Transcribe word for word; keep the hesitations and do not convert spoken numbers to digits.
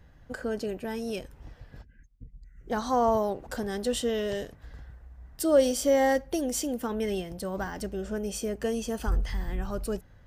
科这个专业，然后可能就是做一些定性方面的研究吧，就比如说那些跟一些访谈，然后做